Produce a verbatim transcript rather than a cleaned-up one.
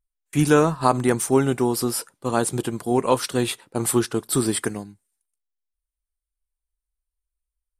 Viele haben die empfohlene Dosis bereits mit dem Brotaufstrich beim Frühstück zu sich genommen.